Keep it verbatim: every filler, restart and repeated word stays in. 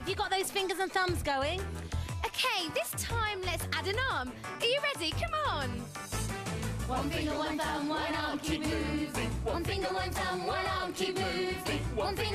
Have you got those fingers and thumbs going? Okay, this time let's add an arm. Are you ready? Come on. One finger, one thumb, one arm, keep moving. One finger, one thumb, one arm, keep moving. One finger.